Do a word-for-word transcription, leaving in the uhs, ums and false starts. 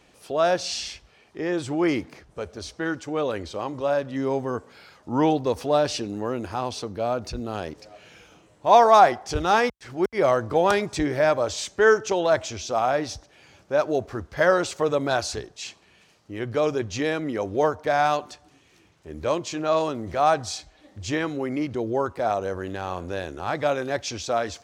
Flesh is weak, but the Spirit's willing. So I'm glad you overruled the flesh and we're in the house of God tonight. All right, tonight we are going to have a spiritual exercise that will prepare us for the message. You go to the gym, you work out, and don't you know, in God's gym we need to work out every now and then. I got an exercise